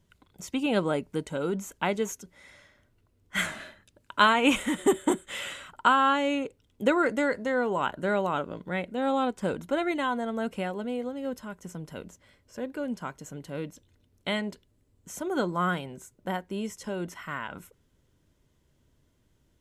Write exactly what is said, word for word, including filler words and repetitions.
Speaking of, like, the toads, I just, I, I, there were, there, there are a lot, there are a lot of them, right? There are a lot of toads, but every now and then I'm like, okay, let me, let me go talk to some toads. So I'd go and talk to some toads, and some of the lines that these toads have